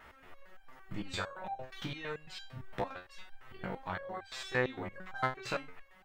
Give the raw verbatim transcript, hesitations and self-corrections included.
These are all key-ins, but, you know, I always say when you're practicing,